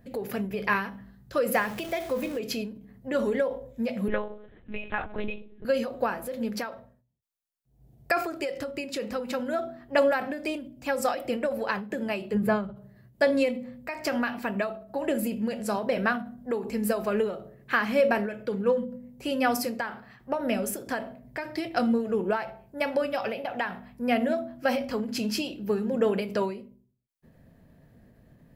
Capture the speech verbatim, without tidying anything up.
Cổ phần Việt Á thổi giá kit test covid mười chín, đưa hối lộ, nhận hối lộ, vi phạm quy định, gây hậu quả rất nghiêm trọng. Các phương tiện thông tin truyền thông trong nước đồng loạt đưa tin theo dõi tiến độ vụ án từng ngày từng giờ. Tất nhiên, các trang mạng phản động cũng được dịp mượn gió bẻ măng, đổ thêm dầu vào lửa, hả hê bàn luận tùm lum, thi nhau xuyên tạc, bóp méo sự thật, các thuyết âm mưu đủ loại nhằm bôi nhọ lãnh đạo Đảng, nhà nước và hệ thống chính trị với mưu đồ đen tối.